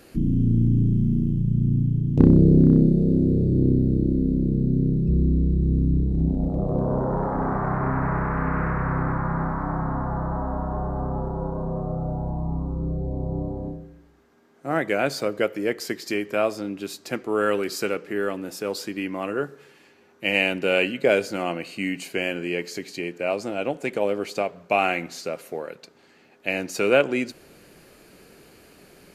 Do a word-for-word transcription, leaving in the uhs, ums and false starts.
Alright guys, so I've got the X sixty-eight thousand just temporarily set up here on this L C D monitor, and uh, you guys know I'm a huge fan of the X sixty-eight thousand. I don't think I'll ever stop buying stuff for it, and so that leads